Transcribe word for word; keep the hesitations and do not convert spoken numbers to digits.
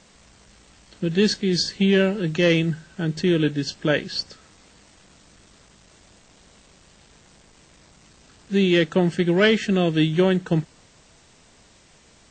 The disk is here again anteriorly displaced. The uh, configuration of the joint comp